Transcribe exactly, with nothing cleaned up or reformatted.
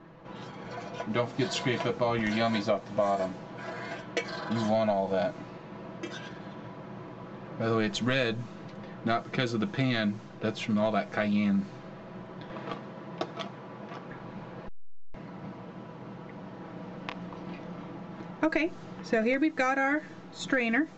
Don't forget to scrape up all your yummies off the bottom. You want all that. By the way, it's red, not because of the pan. That's from all that cayenne. Okay, so here we've got our strainer.